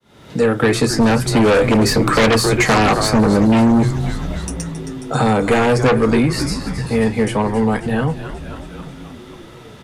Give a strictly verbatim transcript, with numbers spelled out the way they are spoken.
They were gracious enough to uh, give me some credits to try out some of the new uh, guys they've released, and here's one of them right now.